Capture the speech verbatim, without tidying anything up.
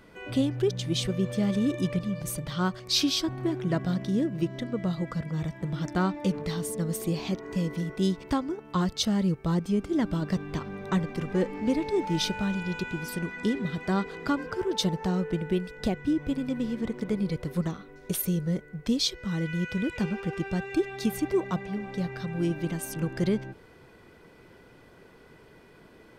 Cambridge විශ්වවිද්‍යාලයේ ඉගෙනීම සඳහා ශිෂ්‍යත්වයක් ලබා ගිය වික්‍රමබාහු කරුණාරත්න මහතා එක්දහස් නවසිය හැත්තෑවේදී තම ආචාර්ය උපාධියද ලබා ගත්තා. අනතුරුව මෙරට දේශපාලනයට පිවිසුණු ඒ මහතා කම්කරු ජනතාව වෙනුවෙන් කැපී පෙනෙන මෙහෙවරකද නිරත වුණා. එසේම දේශපාලනය තුළ තම ප්‍රතිපත්ති කිසිදු අභියෝගයක් හමුවේ වෙනස් නොකර